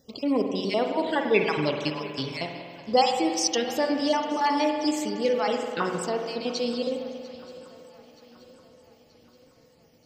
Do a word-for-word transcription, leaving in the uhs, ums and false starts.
की होती है वो हंड्रेड नंबर की होती है। गाइस इंस्ट्रक्शन दिया हुआ है कि सीरियल वाइज आंसर देने चाहिए।